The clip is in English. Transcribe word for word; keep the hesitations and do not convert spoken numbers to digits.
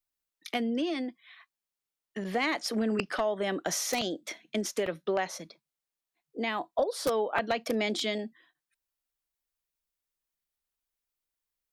And then that's when we call them a saint instead of blessed. Now, also, I'd like to mention